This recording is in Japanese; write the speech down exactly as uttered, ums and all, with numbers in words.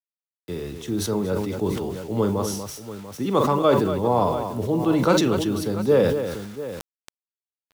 えー、抽選をやっていこうと思います。今考えてるのはもう本当にガチの抽選で